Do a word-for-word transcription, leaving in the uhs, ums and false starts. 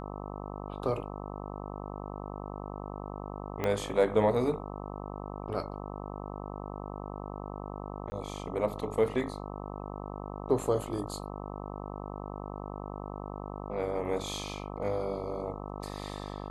اختار. ماشي. اللاعب ده معتزل؟ لا. ماشي. بيلعب في توب فايف ليجز؟ توب فايف ليجز. آه ماشي. آه